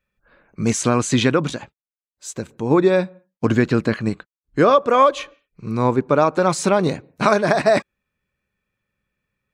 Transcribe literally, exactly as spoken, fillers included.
Myslel si, že dobře. Jste v pohodě? Odvětil technik. Jo, proč? No, vypadáte na sraně. Ale ne.